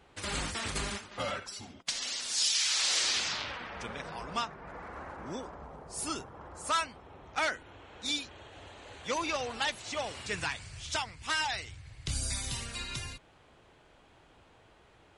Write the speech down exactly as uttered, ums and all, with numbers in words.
Axel， 准备好了吗？五、四、三、二、一，悠悠 Live Show 现在上拍。